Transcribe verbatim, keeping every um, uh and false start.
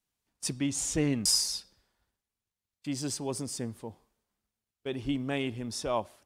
to be sin. Jesus wasn't sinful, but he made himself